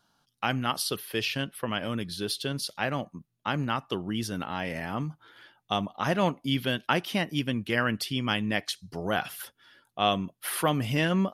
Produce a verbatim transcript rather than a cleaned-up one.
I'm not sufficient for my own existence. I don't, I'm not the reason I am. Um, I don't even, I can't even guarantee my next breath. Um, from him,